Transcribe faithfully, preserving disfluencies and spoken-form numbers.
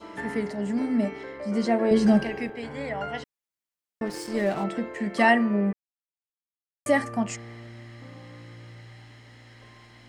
J'ai fait le tour du monde, mais j'ai déjà voyagé dans quelques pays et en vrai, j'ai aussi euh, un truc plus calme où certes quand tu